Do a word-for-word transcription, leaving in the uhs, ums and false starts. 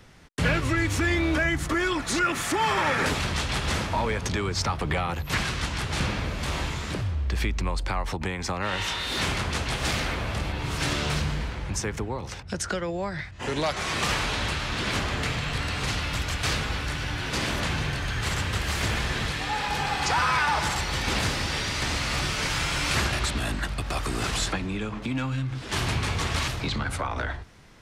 Everything they've built will fall! All we have to do is stop a god. Defeat the most powerful beings on Earth. And save the world. Let's go to war. Good luck. X-Men Apocalypse. Magneto, you know him? He's my father.